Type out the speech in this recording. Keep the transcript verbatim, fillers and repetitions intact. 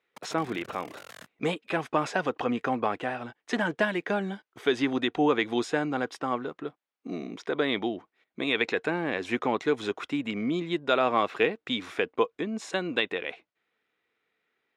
sans vous les prendre. Mais quand vous pensez à votre premier compte bancaire, tu sais, dans le temps à l'école, là, vous faisiez vos dépôts avec vos scènes dans la petite enveloppe. Là. Hum, c'était bien beau. Mais avec le temps, ce vieux compte-là vous a coûté des milliers de dollars en frais, puis vous ne faites pas une scène d'intérêt.